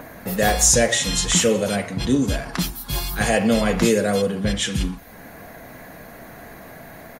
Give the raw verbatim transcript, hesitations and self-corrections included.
that section to show that I can do that. I had no idea that I would eventually